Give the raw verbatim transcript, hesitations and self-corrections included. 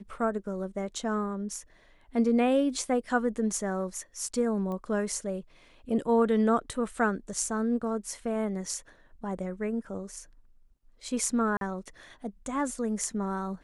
prodigal of their charms, and in age they covered themselves still more closely, in order not to affront the sun-god's fairness by their wrinkles. She smiled, a dazzling smile,